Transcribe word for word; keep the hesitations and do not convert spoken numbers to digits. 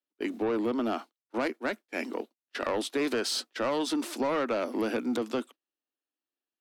Big Boy Limina, Right Rectangle, Charles Davis, Charles in Florida, Legend of the